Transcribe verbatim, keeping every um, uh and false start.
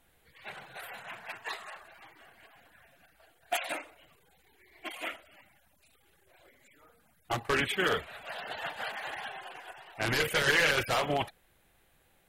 I'm pretty sure. And if there is, I want